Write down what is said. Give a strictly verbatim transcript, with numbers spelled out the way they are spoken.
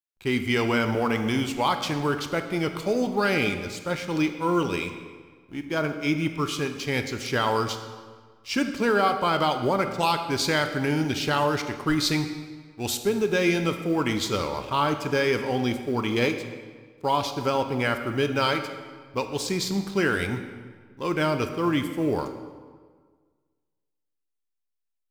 K V O M Morning News Watch, and we're expecting a cold rain, especially early. We've got an eighty percent chance of showers. Should clear out by about one o'clock this afternoon, the showers decreasing. We'll spend the day in the forties though, a high today of only forty-eight. Frost developing after midnight, but we'll see some clearing. Low down to thirty-four.